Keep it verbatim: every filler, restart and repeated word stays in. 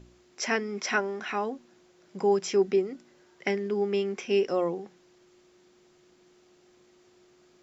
Chan Chang How, Goh Qiu Bin and Lu Ming Teh Earl